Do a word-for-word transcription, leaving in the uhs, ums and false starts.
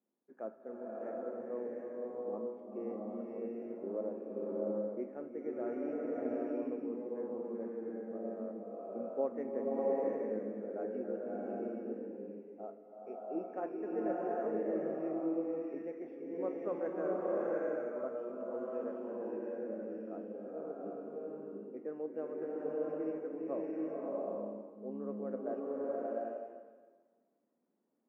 কাজকর্ম ত্যাগ করে দাও মানুষকে এখান থেকে দাঁড়িয়ে ইম্পর্টেন্ট একটা রাজীব এই কাজটাতে না আমি বলবো যে এটাকে শুধুমাত্র আমরা একটা প্রোডাকশন হাউসের একটা কাজ এটার মধ্যে আমাদের প্রত্যেকেরই একটা কোথাও অন্যরকম একটা প্ল্যাটফর্ম